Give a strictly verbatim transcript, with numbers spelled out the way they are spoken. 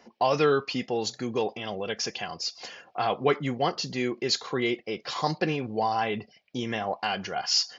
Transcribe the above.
other people's Google Analytics accounts, uh, what you want to do is create a company-wide email address.